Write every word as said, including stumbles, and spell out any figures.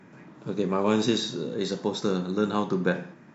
okay my one says is a poster learn how to bet